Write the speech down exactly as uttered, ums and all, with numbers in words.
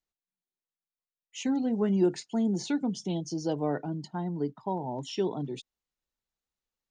Surely when you explain the circumstances of our untimely call she'll understand.